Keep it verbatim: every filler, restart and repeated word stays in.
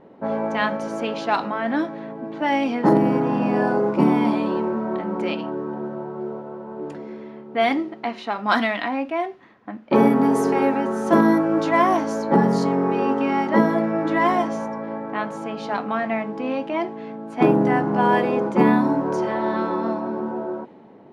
down to C sharp minor, and play a video game, and D. Then F sharp minor and A again. I'm in his favourite sundress, watching me get undressed. Down to C sharp minor and D again. Take that body downtown.